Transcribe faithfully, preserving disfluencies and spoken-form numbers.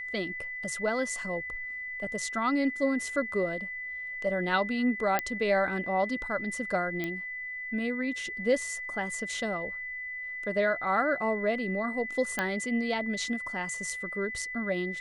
think, as well as hope, that the strong influence for good that are now being brought to bear on all departments of gardening may reach this class of show, for there are already more hopeful signs in the admission of classes for groups arranged